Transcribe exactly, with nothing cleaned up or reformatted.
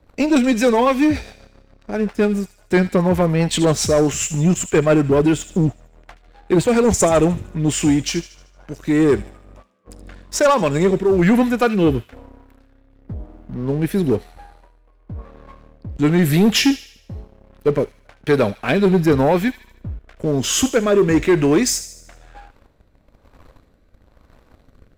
Em dois mil e dezenove, a Nintendo tenta novamente lançar o New Super Mario Bros. U. Eles só relançaram no Switch, porque... sei lá, mano, ninguém comprou o Wii U, vamos tentar de novo. Não me fisgou. dois mil e vinte... Opa, perdão, ainda em dois mil e dezenove, com o Super Mario Maker dois...